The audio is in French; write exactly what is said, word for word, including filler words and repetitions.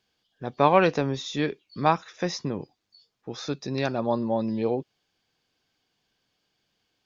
La parole est à Monsieur Marc Fesneau, pour soutenir l'amendement numéro